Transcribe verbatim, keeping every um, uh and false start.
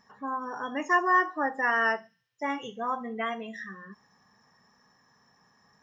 พอเอ่อไม่ทราบว่าพอจะแจ้งอีกรอบหนึ่งได้ไหมคะ